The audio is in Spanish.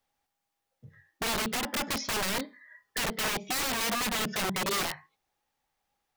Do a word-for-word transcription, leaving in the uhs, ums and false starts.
Militar profesional, perteneció al arma de infantería.